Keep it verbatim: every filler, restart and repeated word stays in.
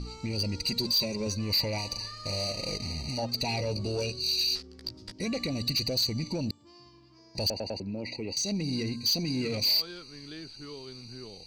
mi az, amit ki tud szervezni a saját uh, naptáradból. Érdekelne egy kicsit az, hogy mit gondol most, hogy a személyes... személyes